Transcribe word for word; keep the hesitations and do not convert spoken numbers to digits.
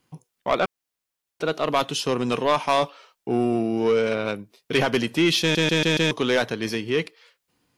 وعلى ثلاث أربعة أشهر من الراحة وريهابيليتيشن كلياتها اللي زي هيك.